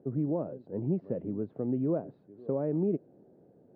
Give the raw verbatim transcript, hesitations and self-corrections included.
who he was, and he said he was from the U S So I immediately...